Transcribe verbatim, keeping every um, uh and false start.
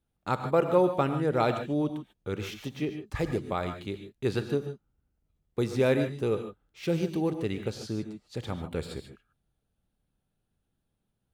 اکبر گوٚو پننہِ راجپوت رشتٕچہِ تھدِ پایہِ کہِ عزتہٕ، پٔزیٛٲری تہٕ شٲہی طور طریقس سۭتۍ سٮ۪ٹھاہ مُتٲثِر۔